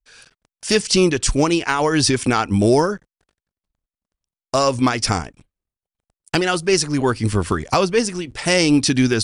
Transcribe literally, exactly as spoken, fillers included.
fifteen to twenty hours, if not more, of my time. I mean, I was basically working for free. I was basically paying to do this